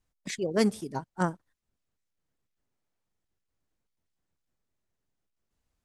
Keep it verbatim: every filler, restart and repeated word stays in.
是有问题的啊。